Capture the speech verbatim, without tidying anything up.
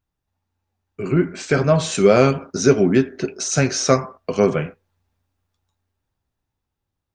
Rue Fernand Sueur, zéro huit, cinq cents Revin